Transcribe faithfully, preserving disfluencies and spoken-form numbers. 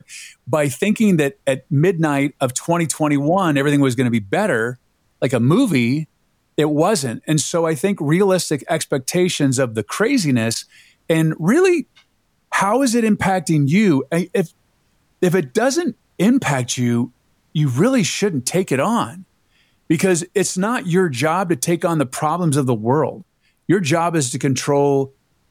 by thinking that at midnight of twenty twenty-one, everything was going to be better, like a movie, it wasn't. And so I think realistic expectations of the craziness and really, how is it impacting you? If, if it doesn't impact you, you really shouldn't take it on, because it's not your job to take on the problems of the world. Your job is to control